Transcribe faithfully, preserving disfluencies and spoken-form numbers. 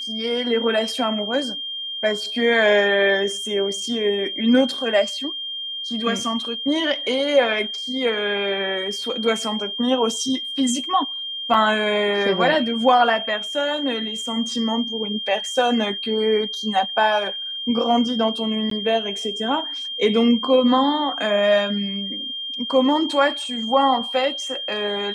qui est les relations amoureuses, parce que euh, c'est aussi euh, une autre relation qui doit mmh. s'entretenir et euh, qui euh, so- doit s'entretenir aussi physiquement. Enfin, euh, voilà, de voir la personne, les sentiments pour une personne que qui n'a pas euh, grandi dans ton univers, et cetera. Et donc, comment, euh, comment toi tu vois en fait euh,